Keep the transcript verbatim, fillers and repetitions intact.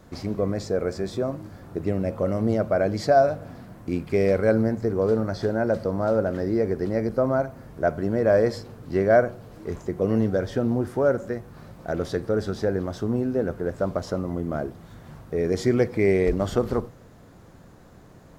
Cinco meses de recesión, que tiene una economía paralizada y que realmente el gobierno nacional ha tomado la medida que tenía que tomar. La primera es llegar este, con una inversión muy fuerte a los sectores sociales más humildes, los que la están pasando muy mal. Eh, decirles que nosotros